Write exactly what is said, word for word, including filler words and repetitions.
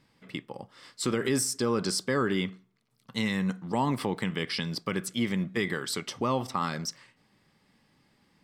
people. So there is still a disparity in wrongful convictions, but it's even bigger. So twelve times